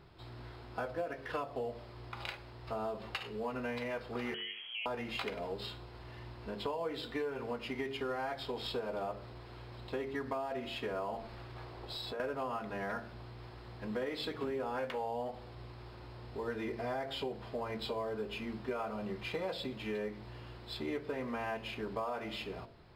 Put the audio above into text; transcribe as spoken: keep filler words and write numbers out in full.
I've got a couple of one and a half liter body shells, and it's always good once you get your axle set up, take your body shell, set it on there, and basically eyeball where the axle points are that you've got on your chassis jig. See if they match your body shell.